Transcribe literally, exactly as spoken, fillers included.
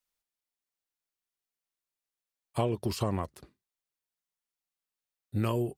Alkusanat. No